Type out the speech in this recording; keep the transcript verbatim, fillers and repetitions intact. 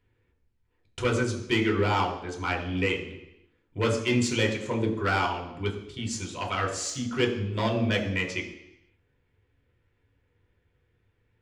'Twas as big around as my leg, was insulated from the ground with pieces of our secret non-magnetic